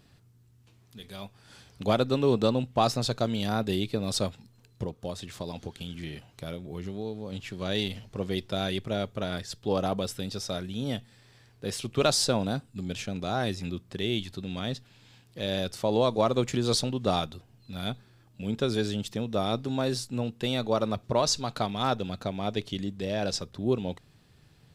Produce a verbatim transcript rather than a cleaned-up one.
Legal. Agora dando, dando um passo nessa caminhada aí, que é a nossa proposta de falar um pouquinho de... Cara, hoje eu vou, a gente vai aproveitar aí para explorar bastante essa linha da estruturação, né? Do merchandising, do trade e tudo mais. É, tu falou agora da utilização do dado, né? Muitas vezes a gente tem o dado, mas não tem agora na próxima camada, uma camada que lidera essa turma.